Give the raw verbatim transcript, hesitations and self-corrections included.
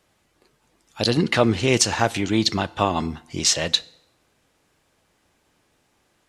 "I didn't come here to have you read my palm," he said.